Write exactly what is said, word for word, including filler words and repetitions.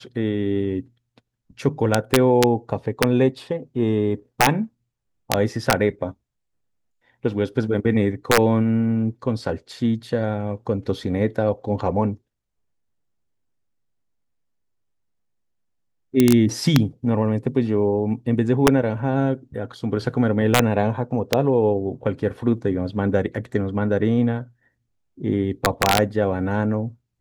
eh, chocolate o café con leche, eh, pan, a veces arepa. Los huevos pues pueden venir con, con salchicha, con tocineta o con jamón. Eh, sí, normalmente pues yo en vez de jugo de naranja acostumbro es a comerme la naranja como tal o cualquier fruta, digamos, mandari aquí tenemos mandarina, eh, papaya, banano.